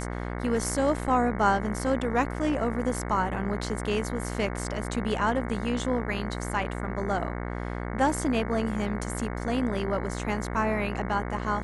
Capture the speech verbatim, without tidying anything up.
he was so far above and so directly over the spot on which his gaze was fixed as to be out of the usual range of sight from below, thus enabling him to see plainly what was transpiring about the house